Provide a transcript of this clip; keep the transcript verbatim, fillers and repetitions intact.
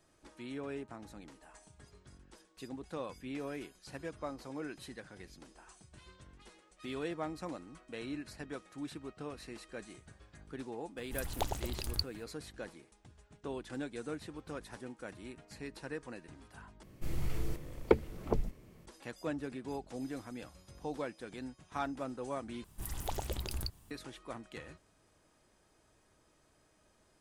브이오에이 방송입니다. 지금부터 브이오에이 새벽 방송을 시작하겠습니다. 브이오에이 방송은 매일 새벽 두 시부터 세 시까지, 그리고 매일 아침 네 시부터 여섯 시까지, 또 저녁 여덟 시부터 자정까지 세 차례 보내드립니다. 객관적이고 공정하며 포괄적인 한반도와 미국의 소식과 함께